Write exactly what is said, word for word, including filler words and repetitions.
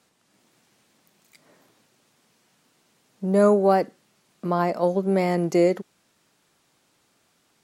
Know what my old man did?